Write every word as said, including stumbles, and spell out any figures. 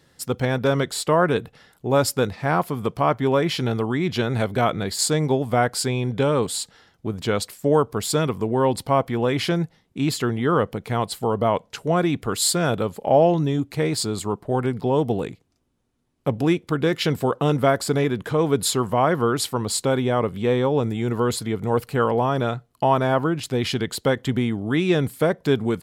Since the pandemic started, less than half of the population in the region have gotten a single vaccine dose. With just four percent of the world's population, Eastern Europe accounts for about twenty percent of all new cases reported globally. A bleak prediction for unvaccinated COVID survivors from a study out of Yale and the University of North Carolina. On average, they should expect to be reinfected with